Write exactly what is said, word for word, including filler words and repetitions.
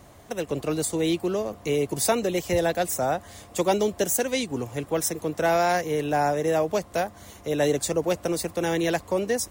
del control de su vehículo, eh, cruzando el eje de la calzada, chocando a un tercer vehículo, el cual se encontraba en la vereda opuesta, en la dirección opuesta, ¿no es cierto?, en Avenida Las Condes,